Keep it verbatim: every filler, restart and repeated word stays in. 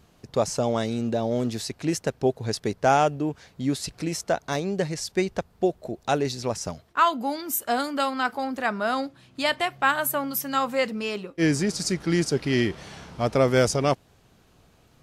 Situação ainda onde o ciclista é pouco respeitado e o ciclista ainda respeita pouco a legislação. Alguns andam na contramão e até passam no sinal vermelho. Existe ciclista que atravessa na